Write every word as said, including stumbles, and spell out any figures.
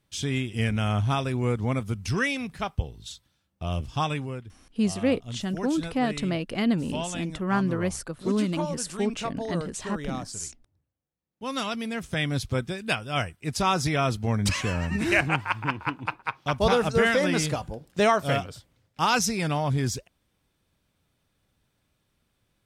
See in uh, Hollywood, one of the dream couples of Hollywood. He's rich uh, and won't care to make enemies and to run the, the risk of ruining his fortune and his happiness. Well, no, I mean, they're famous, but they, no, all right. It's Ozzy Osbourne and Sharon. yeah. Well, they're, they're a famous couple. They are famous. Uh, Ozzy and all his